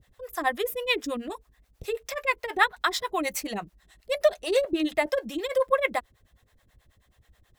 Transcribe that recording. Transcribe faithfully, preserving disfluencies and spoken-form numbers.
servicing এর জন্য ঠিকঠাক একটা দাম আশা করেছিলাম, কিন্তু এই বিলটা তো দিনে দুপুরে